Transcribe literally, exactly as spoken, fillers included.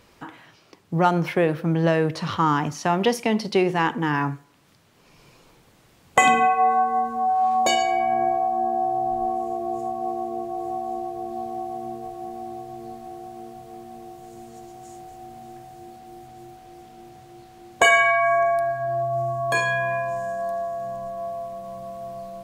run through from low to high. So I'm just going to do that now.